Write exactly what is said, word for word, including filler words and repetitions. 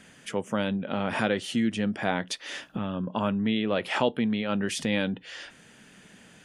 mutual friend uh, had a huge impact um, on me, like helping me understand